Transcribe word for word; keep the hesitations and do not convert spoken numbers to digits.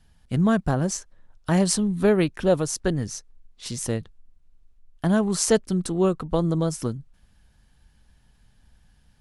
"In my palace I have some very clever spinners," she said, "and I will set them to work upon the muslin."